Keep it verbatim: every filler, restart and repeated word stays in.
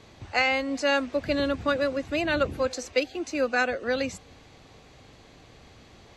and um, book in an appointment with me, and I look forward to speaking to you about it really soon.